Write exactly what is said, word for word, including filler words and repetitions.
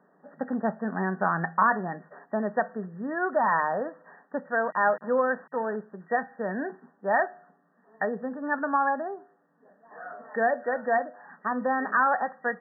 If the contestant lands on audience, then it's up to you guys to throw out your story suggestions. Yes? Are you thinking of them already? Good, good, good. And then our experts